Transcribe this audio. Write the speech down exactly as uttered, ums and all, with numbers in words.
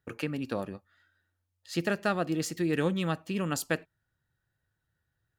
purché meritorio. Si trattava di restituire ogni mattino un aspetto